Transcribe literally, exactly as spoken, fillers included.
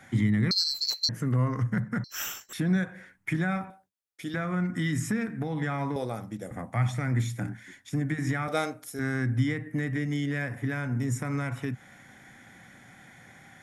yiyeceğine göre doğru. Şimdi pilav pilavın iyisi bol yağlı olan bir defa başlangıçta. Şimdi biz yağdan e, diyet nedeniyle filan insanlar şey